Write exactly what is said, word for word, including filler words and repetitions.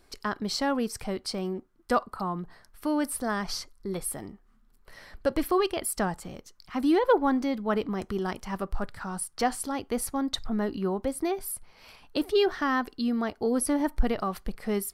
at michellereevescoaching.com forward slash listen. But before we get started, have you ever wondered what it might be like to have a podcast just like this one to promote your business? If you have, you might also have put it off because